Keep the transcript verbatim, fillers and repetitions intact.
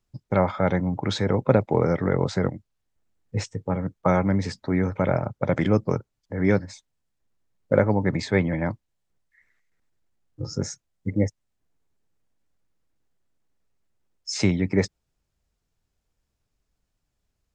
trabajar en un crucero para poder luego hacer un, este, para, pagarme mis estudios para, para piloto de aviones. Era como que mi sueño, ¿ya? Entonces, en es- sí, yo quería,